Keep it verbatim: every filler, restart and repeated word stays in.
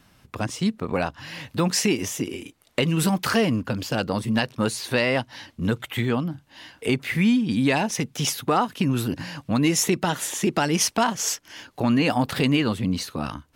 principe, voilà. Donc c'est, c'est, elle nous entraîne comme ça dans une atmosphère nocturne. Et puis il y a cette histoire qui nous, on est c'est par, c'est par l'espace qu'on est entraîné dans une histoire.